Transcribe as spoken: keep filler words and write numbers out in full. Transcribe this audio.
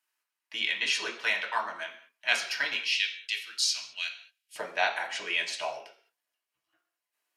The initially planned armament as a training ship differed somewhat from that actually installed.